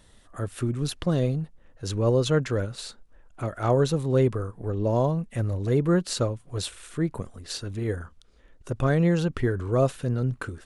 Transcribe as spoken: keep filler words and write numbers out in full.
Our food was plain, as well as our dress. Our hours of labor were long, and the labor itself was frequently severe. The pioneers appeared rough and uncouth.